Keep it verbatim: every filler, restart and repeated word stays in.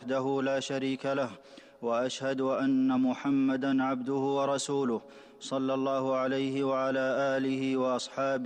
وحده لا شريك له، وأشهد أن محمدًا عبده ورسوله صلى الله عليه وعلى آله وأصحابه